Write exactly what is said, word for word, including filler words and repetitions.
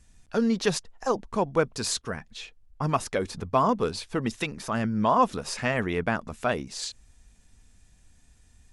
Only just help cobweb to scratch. I must go to the barber's, for methinks I am marvellous hairy about the face.